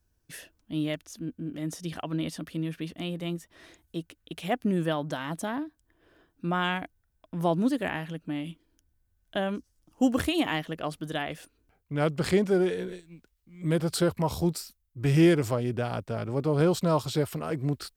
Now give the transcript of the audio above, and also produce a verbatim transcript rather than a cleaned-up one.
En je hebt m- mensen die geabonneerd zijn op je nieuwsbrief. En je denkt, ik, ik heb nu wel data, maar wat moet ik er eigenlijk mee? Um, hoe begin je eigenlijk als bedrijf? Nou, het begint er met het zeg maar goed beheren van je data. Er wordt al heel snel gezegd van, nou, ik moet